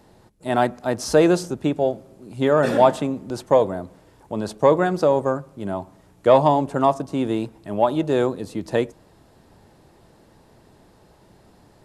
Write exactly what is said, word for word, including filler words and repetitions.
And I'd, I'd say this to the people here and watching this program. When this program's over, you know, go home, turn off the T V, and what you do is you take